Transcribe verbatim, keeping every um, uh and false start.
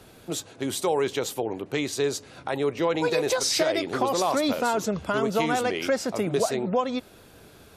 whose story's just fallen to pieces, and you're joining well, Dennis McShane, who was the last person who accused me of missing... What are you...